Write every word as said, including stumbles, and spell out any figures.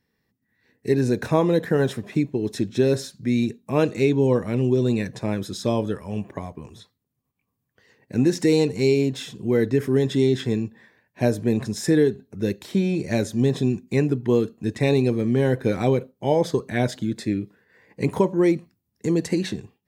It is a common occurrence for people to just be unable or unwilling at times to solve their own problems. In this day and age where differentiation has been considered the key, as mentioned in the book, The Tanning of America, I would also ask you to incorporate imitation.